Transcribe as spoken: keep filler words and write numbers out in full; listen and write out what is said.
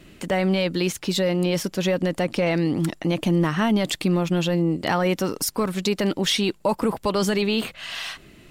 teda aj mne je blízky, že nie sú to žiadne také nejaké naháňačky možno, že, ale je to skôr vždy ten uší okruh podozrivých.